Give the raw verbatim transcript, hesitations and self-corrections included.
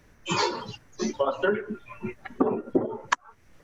Buster?